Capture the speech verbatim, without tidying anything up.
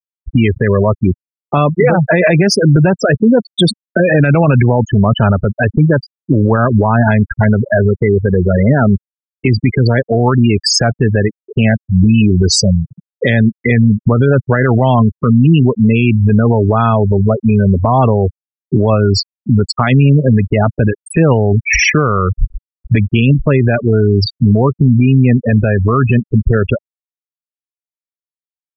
if they were lucky. Uh, yeah, I, I guess, but that's, I think that's just, and I don't want to dwell too much on it, but I think that's where, why I'm kind of as okay with it as I am, is because I already accepted that it can't be the same. And, and whether that's right or wrong, for me, what made Vanilla WoW the lightning in the bottle was the timing and the gap that it filled. Sure, the gameplay that was more convenient and divergent compared to